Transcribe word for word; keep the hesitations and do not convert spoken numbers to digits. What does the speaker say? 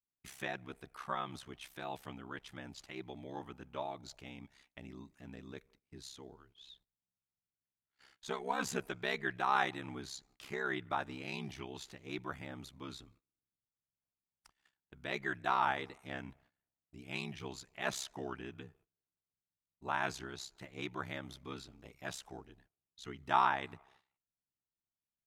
fed with the crumbs which fell from the rich man's table. Moreover, the dogs came and he and they licked his sores. So it was that the beggar died and was carried by the angels to Abraham's bosom. The beggar died, and the angels escorted Lazarus to Abraham's bosom. They escorted him. So he died,